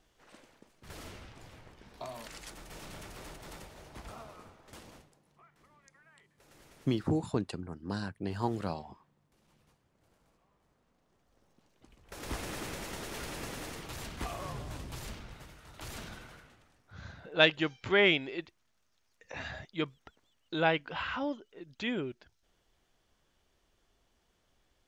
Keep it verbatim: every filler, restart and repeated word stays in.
มีผู้คนจำนวนมากในห้องรอLike your brain, it, your, like how, dude.